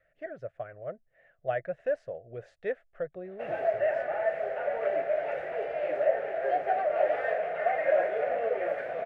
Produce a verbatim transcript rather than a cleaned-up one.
Here's a fine one. Like a thistle with stiff, prickly leaves.